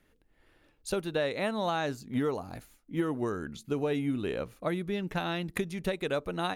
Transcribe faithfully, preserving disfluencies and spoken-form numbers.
So today, analyze your life, your words, the way you live. Are you being kind? Could you take it up a notch?